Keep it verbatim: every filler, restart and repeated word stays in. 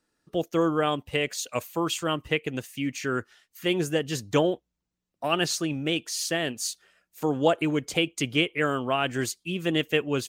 third round picks, a first round pick in the future, things that just don't honestly make sense for what it would take to get Aaron Rodgers, even if it was